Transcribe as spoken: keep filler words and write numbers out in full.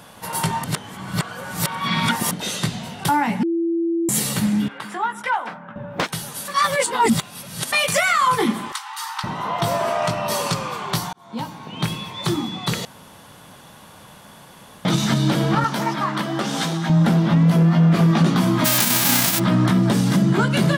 All right. So let's go. Oh, there's no way down. Yep. Look at the